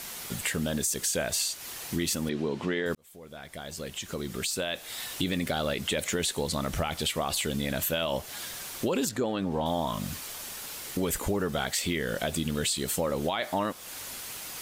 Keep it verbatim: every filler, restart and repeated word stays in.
with tremendous success. Recently, Will Grier. Before that, guys like Jacoby Brissett, even a guy like Jeff Driscoll is on a practice roster in the N F L. What is going wrong with quarterbacks here at the University of Florida? Why aren't